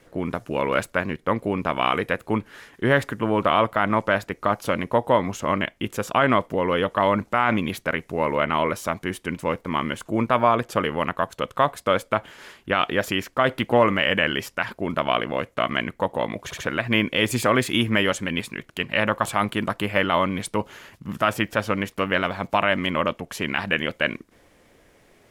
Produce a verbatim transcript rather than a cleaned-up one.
kuntapuolueesta ja nyt on kuntavaalit. Et kun yhdeksänkymmentäluvulta alkaen nopeasti katsoa, niin kokoomus on itse asiassa ainoa puolue, joka on pääministeripuolueena ollessaan pystynyt voittamaan myös kuntavaalit. Se oli vuonna kaksituhattakaksitoista ja, ja siis kaikki kolme edellistä kuntavaalivoittoa on mennyt kokoomukselle. Niin ei siis olisi ihme, jos menisi nytkin. Ehdokashankintakin heillä onnistui, tai itse asiassa onnistui vielä vähän paremmin odotuksiin nähden, joten